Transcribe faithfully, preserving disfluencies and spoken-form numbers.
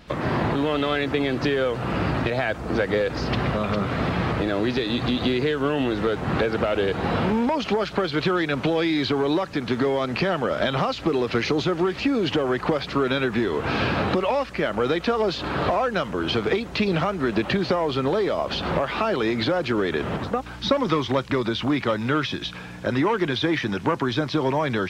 We won't know anything until it happens, I guess. Uh-huh. You know, we just, you, you hear rumors, but that's about it. Most Rush Presbyterian employees are reluctant to go on camera, and hospital officials have refused our request for an interview. But off camera, they tell us our numbers of eighteen hundred to two thousand layoffs are highly exaggerated. Some of those let go this week are nurses, and the organization that represents Illinois nurses